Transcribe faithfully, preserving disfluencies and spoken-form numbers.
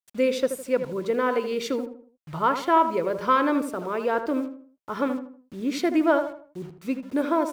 देशस्य भोजनालयेषु भाषाव्यवधानं समायातुम् अहम् ईषदिव उद्विग्नः अस्मि।